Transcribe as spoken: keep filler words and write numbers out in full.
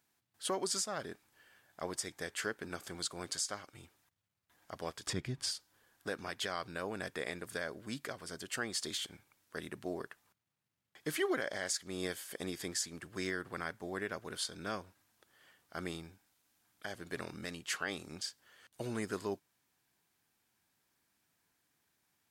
So it was decided I would take that trip and nothing was going to stop me. I bought the tickets, let my job know, and at the end of that week, I was at the train station, ready to board. If you were to ask me if anything seemed weird when I boarded, I would have said no. I mean, I haven't been on many trains, only the local